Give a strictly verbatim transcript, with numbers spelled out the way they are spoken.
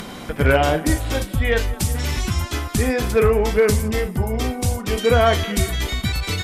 Травит сосед, и с другом не будет драки.